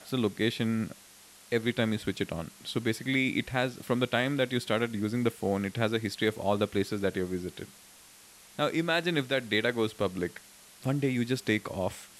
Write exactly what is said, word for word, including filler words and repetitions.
the location every time you switch it on. So basically it has, from the time that you started using the phone, it has a history of all the places that you visited. Now imagine if that data goes public. One day you just take off